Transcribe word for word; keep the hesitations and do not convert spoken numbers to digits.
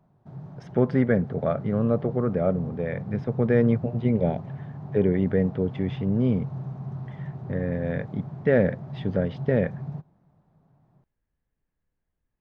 スポーツイベントがいろんなところであるので、でそこで日本人が出るイベントを中心に、えー行って取材して、